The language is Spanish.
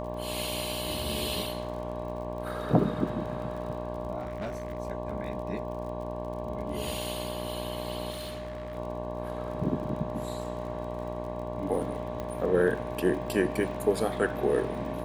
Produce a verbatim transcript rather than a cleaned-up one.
Bajas, exactamente. Muy bien. Bueno, a ver, ¿qué, qué, qué cosas recuerdo?